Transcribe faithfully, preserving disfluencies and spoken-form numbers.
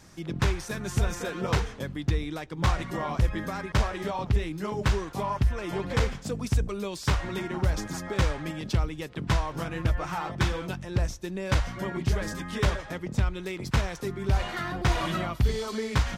The bass and the sunset low. Every day like a Mardi Gras. Everybody party all day. No work, all play, okay? So we sip a little something, leave the rest to spill. Me and Charlie at the bar running up a high bill. Nothing less than ill when we dress to kill. Every time the ladies pass, they be like, can y'all feel me?